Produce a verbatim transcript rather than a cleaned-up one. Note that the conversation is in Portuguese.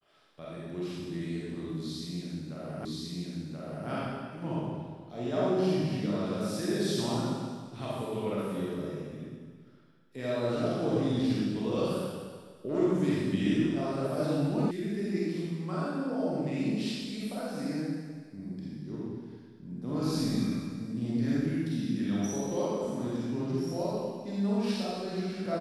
para depois poder reproduzir, reproduzir, tá? Bom, aí hoje em dia ela já seleciona a fotografia da ele, ela já corrige blur, olho vermelho, ela já faz um monte de ele ter que manualmente ir fazer, entendeu? Então assim, entendo que ele é um fotógrafo, um editor de foto e não está prejudicado.